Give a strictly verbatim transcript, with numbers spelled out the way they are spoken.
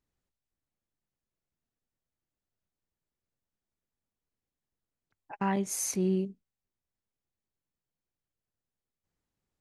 Ay, sí.